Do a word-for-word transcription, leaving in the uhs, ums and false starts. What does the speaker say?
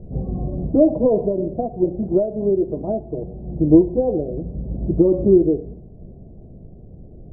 So close that, in fact, when she graduated from high school, she moved to L A to go to this